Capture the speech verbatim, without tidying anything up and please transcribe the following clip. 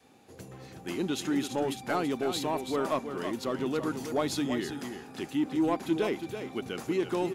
The industry's most valuable software upgrades are delivered twice a year to keep you up to date with the vehicle